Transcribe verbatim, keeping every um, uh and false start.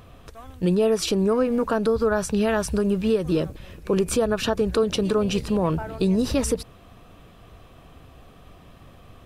Në njerëz që njohim nuk ka ndodhur asnjëherë as ndonjë vjedhje. Policia në fshatin tonë qëndron gjithmonë. I njihja sepse